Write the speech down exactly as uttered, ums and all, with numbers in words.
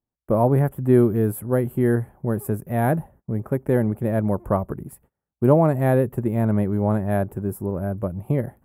But all we have to do is right here where it says add, we can click there and we can add more properties. We don't want to add it to the animate, we want to add to this little add button here.